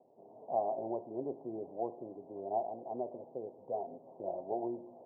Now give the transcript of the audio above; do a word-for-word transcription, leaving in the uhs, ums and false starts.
uh, and what the industry is working to do. And I, I'm, I'm not going to say it's done. Uh, what we